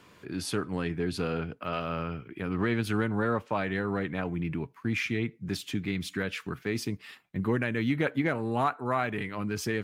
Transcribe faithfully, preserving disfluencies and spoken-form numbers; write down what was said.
Certainly, there's a uh, you know the Ravens are in rarefied air right now. We need to appreciate this two game stretch we're facing. And Gordon, I know you got you got a lot riding on this A F